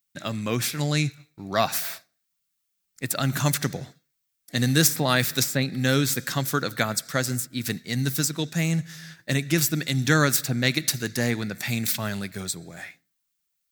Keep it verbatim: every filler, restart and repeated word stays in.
emotionally rough. It's uncomfortable. And in this life, the saint knows the comfort of God's presence even in the physical pain, and it gives them endurance to make it to the day when the pain finally goes away.